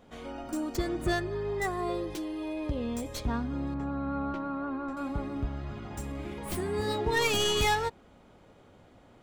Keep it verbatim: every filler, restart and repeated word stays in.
古筝怎奈夜长，思维